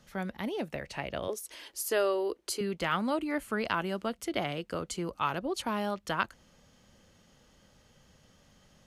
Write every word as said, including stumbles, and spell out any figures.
from any of their titles. So to download your free audiobook today, go to audible trial dot com.